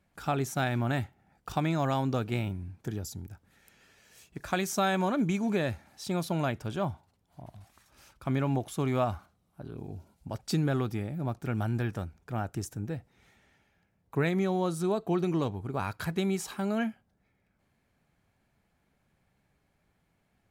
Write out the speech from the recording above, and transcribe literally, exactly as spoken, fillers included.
칼리 사이먼의 Coming Around Again 들으셨습니다. 칼리 사이먼은 미국의 싱어송라이터죠. 어, 감미로운 목소리와 아주 멋진 멜로디의 음악들을 만들던 그런 아티스트인데 그래미 어워즈와 골든글러브 그리고 아카데미 상을